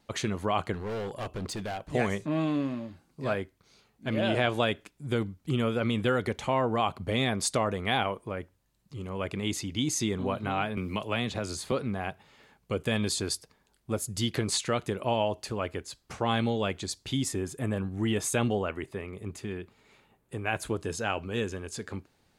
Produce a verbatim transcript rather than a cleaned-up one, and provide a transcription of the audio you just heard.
of rock and roll up until that point. Yes. Mm, like, yeah. I mean, yeah. you have like the, you know, I mean, they're a guitar rock band starting out, like, you know, like an A C D C and whatnot. Mm-hmm. And Mutt Lange has his foot in that. But then it's just, let's deconstruct it all to like its primal, like just pieces, and then reassemble everything into, and that's what this album is. And it's a, com-